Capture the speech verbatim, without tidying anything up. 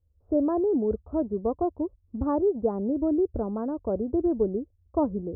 ସେମାନେ ମୂର୍ଖ ଯୁବକକୁ ଭାରି ଜ୍ଞାନୀ ବୋଲି ପ୍ରମାଣ କରିଦେବେ ବୋଲି କହିଲେ।